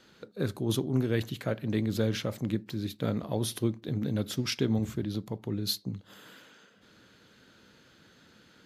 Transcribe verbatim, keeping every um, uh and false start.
es große Ungerechtigkeit in den Gesellschaften gibt, die sich dann ausdrückt in, in der Zustimmung für diese Populisten.